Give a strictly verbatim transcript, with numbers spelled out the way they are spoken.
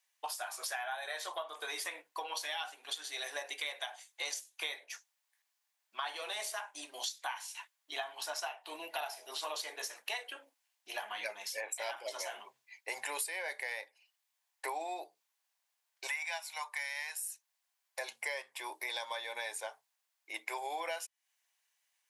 estás. O sea, el aderezo, cuando te dicen cómo se hace, incluso si lees la etiqueta, es ketchup, mayonesa y mostaza. Y la mostaza tú nunca la sientes, tú solo sientes el ketchup y la mayonesa. Exactamente. No. Inclusive que tú ligas lo que es el ketchup y la mayonesa y tú juras